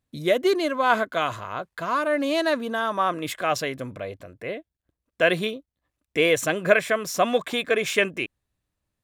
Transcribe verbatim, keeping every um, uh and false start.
यदि निर्वाहकाः कारणेन विना मां निष्कासयितुं प्रयतन्ते तर्हि ते सङ्घर्षं सम्मुखीकरिष्यन्ति।